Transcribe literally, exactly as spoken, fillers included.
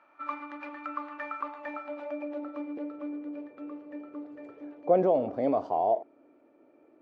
观众朋友们好，